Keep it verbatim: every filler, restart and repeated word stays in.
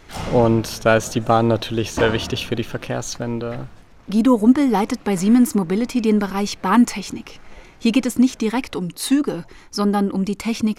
Und da ist die Bahn natürlich sehr wichtig für die Verkehrswende. Guido Rumpel leitet bei Siemens Mobility den Bereich Bahntechnik. Hier geht es nicht direkt um Züge, sondern um die Technik